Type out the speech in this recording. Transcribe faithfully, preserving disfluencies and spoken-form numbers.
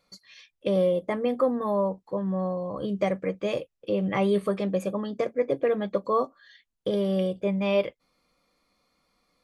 Eh, también como, como intérprete, em, ahí fue que empecé como intérprete, pero me tocó eh, tener